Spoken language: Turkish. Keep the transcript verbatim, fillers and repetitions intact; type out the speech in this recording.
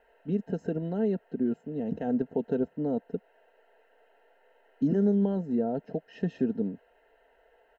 bir tasarımlar yaptırıyorsun. Yani kendi fotoğrafını atıp. İnanılmaz ya. Çok şaşırdım.